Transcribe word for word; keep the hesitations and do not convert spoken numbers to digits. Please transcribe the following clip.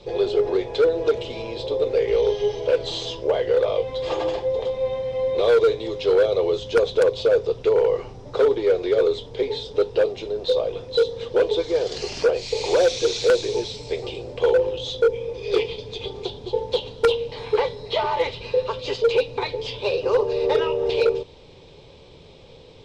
Blizzard returned the keys to the nail and swaggered out. Now they knew Joanna was just outside the door. Cody and the others paced the dungeon in silence. Once again, Frank grabbed his head in his thinking pose. I got it! I'll just take my tail and I'll take